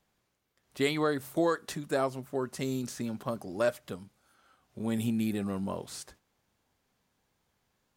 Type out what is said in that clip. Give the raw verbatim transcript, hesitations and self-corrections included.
January fourth, twenty fourteen, C M Punk left him when he needed him most.